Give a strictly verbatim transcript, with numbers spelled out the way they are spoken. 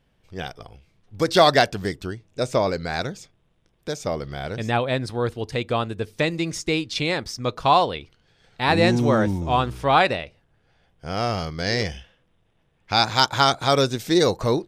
Not long. But y'all got the victory. That's all that matters. That's all that matters. And now Ensworth will take on the defending state champs, McCallie, at Ooh. Ensworth on Friday. Oh, man. How, how, how, how does it feel, Coach?